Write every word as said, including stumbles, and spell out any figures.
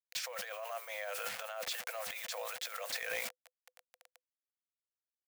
fördelarna med den här typen av digital returhantering.